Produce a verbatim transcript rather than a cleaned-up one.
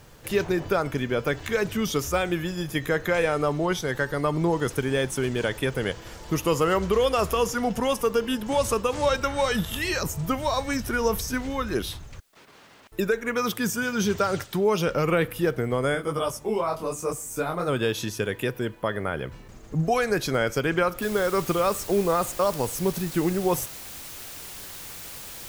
Ракетный танк, ребята. Катюша, сами видите, какая она мощная, как она много стреляет своими ракетами. Ну что, зовем дрона, осталось ему просто добить босса. Давай, давай, ес! Два выстрела всего лишь. Итак, ребятушки, следующий танк тоже ракетный, но на этот раз у Атласа самонаводящиеся ракеты. Погнали. Бой начинается, ребятки, на этот раз у нас Атлас. Смотрите, у него